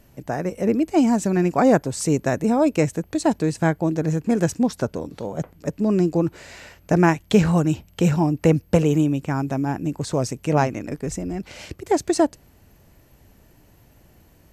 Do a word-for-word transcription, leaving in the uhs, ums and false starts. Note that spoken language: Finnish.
Että eli, eli miten ihan semmoinen niin kuin ajatus siitä, että ihan oikeasti, että pysähtyisi vähän kuuntelisi, että miltä musta tuntuu. Että, että mun niin kuin, tämä kehoni, kehon temppelini, mikä on tämä niin kuin suosikkilaini nykyisin, niin pitäisi pysähtyä.